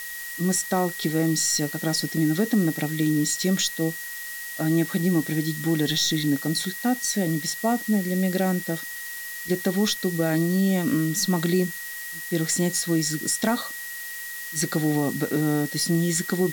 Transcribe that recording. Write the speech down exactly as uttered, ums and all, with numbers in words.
мы сталкиваемся как раз вот именно в этом направлении с тем, что необходимо проводить более расширенные консультации, они бесплатные для мигрантов, для того, чтобы они смогли, во-первых, снять свой страх языкового, то есть не языковой